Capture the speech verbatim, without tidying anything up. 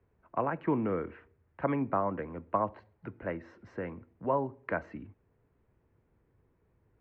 I like your nerve, coming bounding about the place, saying, "Well, Gussie."